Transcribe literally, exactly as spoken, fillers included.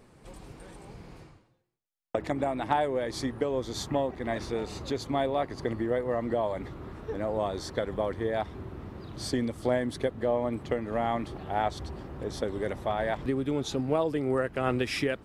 I come down the highway, I see billows of smoke, and I says, just my luck, it's going to be right where I'm going. And it was, got about here. Seen the flames, kept going, turned around, asked. They said, we got a fire. They were doing some welding work on the ship.